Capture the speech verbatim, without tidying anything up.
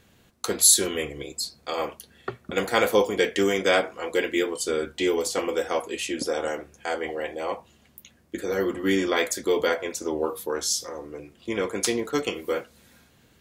consuming meat. Um, and I'm kind of hoping that doing that, I'm going to be able to deal with some of the health issues that I'm having right now, because I would really like to go back into the workforce um, and, you know, continue cooking. But